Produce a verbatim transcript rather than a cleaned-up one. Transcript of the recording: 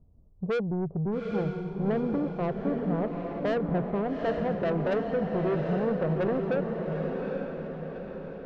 जो बीच बीच में लंबी आछी घास और धसान तथा दलदल से घिरे घने जंगलों से